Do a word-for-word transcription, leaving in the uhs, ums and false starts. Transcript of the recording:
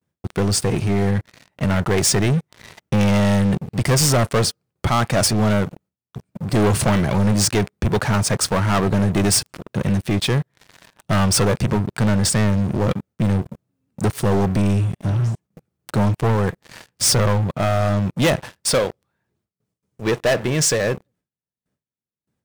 real estate here in our great city. And because this is our first podcast, we want to do a format. We want to just give people context for how we're going to do this in the future, um, so that people can understand what, you know, the flow will be uh, going forward. So, um, yeah. So, with that being said,